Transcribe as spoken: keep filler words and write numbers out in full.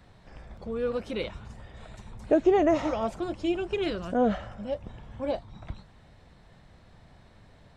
紅葉が綺麗や。いや綺麗ね。ほらあそこの黄色綺麗じゃない？うん。あれこれ。